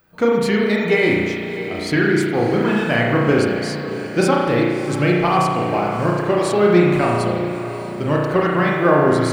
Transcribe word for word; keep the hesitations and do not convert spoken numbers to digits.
Welcome to Engage, a series for women in agribusiness. This update is made possible by the North Dakota Soybean Council, the North Dakota Grain Growers Association,